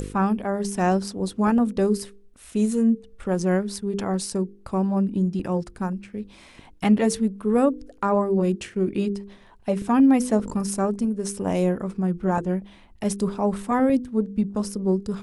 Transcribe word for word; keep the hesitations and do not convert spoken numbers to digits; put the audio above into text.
found ourselves was one of those pheasant preserves which are so common in the old country, and as we groped our way through it, I found myself consulting the slayer of my brother as to how far it would be possible to